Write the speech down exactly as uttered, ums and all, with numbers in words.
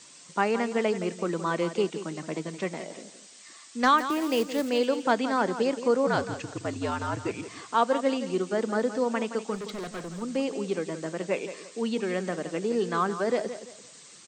பயணங்களை மேற்கொள்ளுமாறு கேட்டுக் கொள்ளப்படுகின்றனர். நாட்டில் நேற்று மேலும் பதினாறு பேர் கொரோனா தொற்றுக்கு பலியானார்கள். அவர்களில் இருவர் மருத்துவமனைக்கு கொண்டு செல்லப்படும் முன்பே உயிரிழந்தவர்கள். உயிரிழந்தவர்களில் நால்வர்